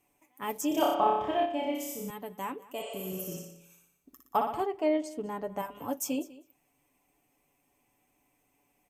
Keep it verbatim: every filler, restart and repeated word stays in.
आज अठारह कैरेट सुनार दाम केते? अठारह कैरेट सुनार दाम अच्छी